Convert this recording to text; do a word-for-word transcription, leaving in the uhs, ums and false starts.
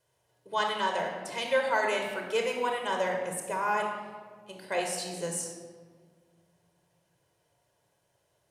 one another, tender-hearted, forgiving one another as God in Christ Jesus